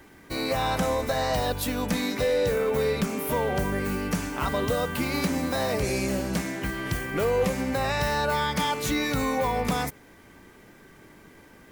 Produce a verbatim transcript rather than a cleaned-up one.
I know that you'll be there waiting for me. I'm a lucky man, knowing that I got you on my